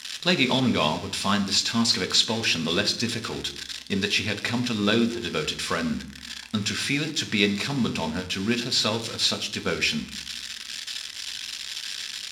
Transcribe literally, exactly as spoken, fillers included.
Lady Ongar would find this task of expulsion the less difficult in that she had come to loathe the devoted friend, and to feel it to be incumbent on her to rid herself of such devotion.